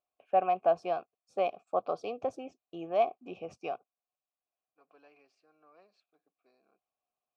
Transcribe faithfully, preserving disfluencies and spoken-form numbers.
fermentación, C, fotosíntesis y D, digestión. No, pues la digestión no es, porque pues,